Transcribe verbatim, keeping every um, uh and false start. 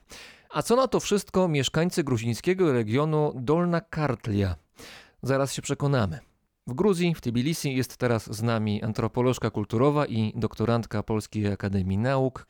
A co na to wszystko mieszkańcy gruzińskiego regionu Dolna Kartlia? Zaraz się przekonamy. W Gruzji, w Tbilisi jest teraz z nami antropolożka kulturowa i doktorantka Polskiej Akademii Nauk